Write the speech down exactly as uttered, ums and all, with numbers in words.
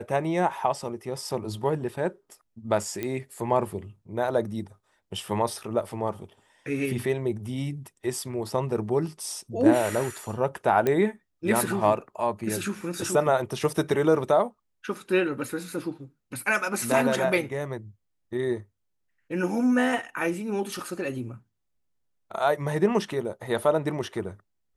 تانية حصلت يسطا الأسبوع اللي فات، بس إيه، في مارفل نقلة جديدة. مش في مصر، لأ في مارفل. في ايه؟ فيلم جديد اسمه ثاندر بولتس، ده لو اوف. اتفرجت عليه يا نفسي اشوفه. نهار نفسي أبيض. اشوفه نفسي اشوفه. استنى، أنت شفت التريلر بتاعه؟ شفت التريلر بس بس نفسي اشوفه. بس انا بس في لا حاجه لا مش لا عجباني. جامد. إيه؟ ان هم عايزين يموتوا الشخصيات القديمه. أي- ما هي دي المشكلة، هي فعلا دي المشكلة.